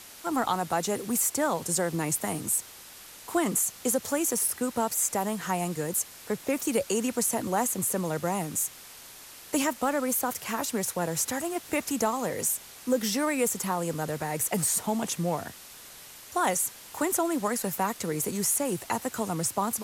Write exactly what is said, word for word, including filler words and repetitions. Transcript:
When we're on a budget, we still deserve nice things. Quince is a place to scoop up stunning high-end goods for fifty to eighty percent less than similar brands. They have buttery soft cashmere sweaters starting at fifty dollars, luxurious Italian leather bags, and so much more. Plus, Quince only works with factories that use safe, ethical, and responsible